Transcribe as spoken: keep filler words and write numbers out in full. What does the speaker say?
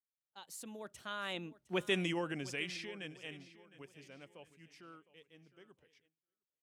uh, some more time within the organization, within the organization and, and, and with his N F L future in the bigger picture.